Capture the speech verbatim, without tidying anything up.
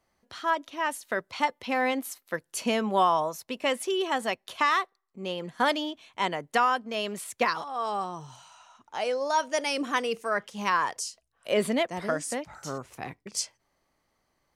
Podcast for pet parents for Tim Walls because he has a cat named Honey and a dog named Scout. Oh, I love the name Honey for a cat. Isn't it that perfect? That is perfect.